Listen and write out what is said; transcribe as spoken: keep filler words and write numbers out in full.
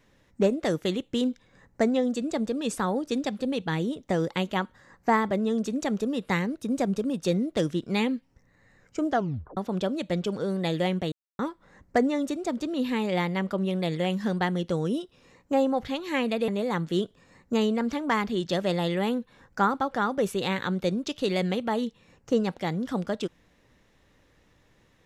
Đến từ Philippines, bệnh nhân chín trăm chín mươi sáu chín trăm chín mươi bảy từ Ai Cập và bệnh nhân chín trăm chín mươi tám chín trăm chín mươi chín từ Việt Nam. Trung tâm phòng chống dịch bệnh Trung ương Đài Loan bày tỏ, bệnh nhân chín trăm chín mươi hai là nam công dân Đài Loan hơn ba mươi tuổi. Ngày một tháng hai đã đến để làm việc. Ngày năm tháng ba thì trở về Đài Loan, có báo cáo pê xê rờ âm tính trước khi lên máy bay. Khi nhập cảnh không có triệu